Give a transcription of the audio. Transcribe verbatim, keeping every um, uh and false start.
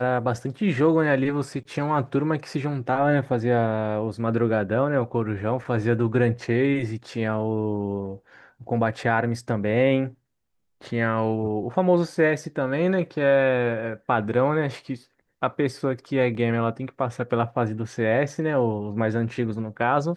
Era bastante jogo, né? Ali você tinha uma turma que se juntava, né? Fazia os madrugadão, né? O Corujão fazia do Grand Chase, tinha o, o Combate Arms também. Tinha o, o famoso C S também, né? Que é padrão, né? Acho que a pessoa que é gamer, ela tem que passar pela fase do C S, né? Os mais antigos, no caso.